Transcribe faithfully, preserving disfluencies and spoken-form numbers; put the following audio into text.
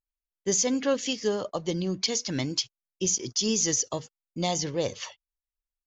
The central figure of the New Testament is Jesus of Nazareth.